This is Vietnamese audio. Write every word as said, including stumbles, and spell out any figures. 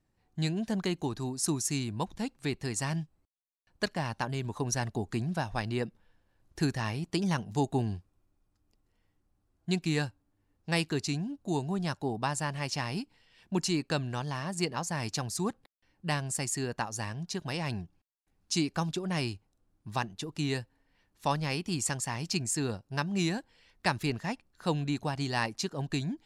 Những thân cây cổ thụ xù xì mốc thếch về thời gian. Tất cả tạo nên một không gian cổ kính và hoài niệm, thư thái tĩnh lặng vô cùng. Nhưng kìa, ngay cửa chính của ngôi nhà cổ ba gian hai trái, một chị cầm nón lá diện áo dài trong suốt, đang say sưa tạo dáng trước máy ảnh. Chị cong chỗ này, vặn chỗ kia, phó nháy thì sang sái chỉnh sửa, ngắm nghía, cảm phiền khách không đi qua đi lại trước ống kính,